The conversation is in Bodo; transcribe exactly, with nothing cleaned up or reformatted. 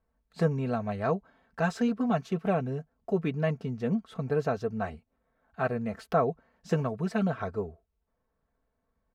जोंनि लामायाव गासैबो मानसिफ्रानो कभिड नाइनटिनजों सन्देर जाजोबनाय आरो नेक्स्टआव जोंनावबो जानो हागौ।